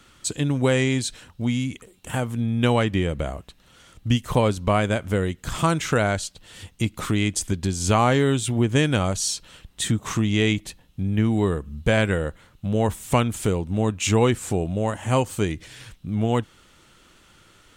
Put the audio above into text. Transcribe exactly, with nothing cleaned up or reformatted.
in ways we have no idea about, because by that very contrast, it creates the desires within us to create newer, better, more fun-filled, more joyful, more healthy, more